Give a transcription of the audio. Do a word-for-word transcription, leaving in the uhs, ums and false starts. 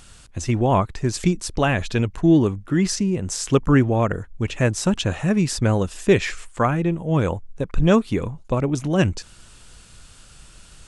As he walked, his feet splashed in a pool of greasy and slippery water, which had such a heavy smell of fish fried in oil that Pinocchio thought it was Lent.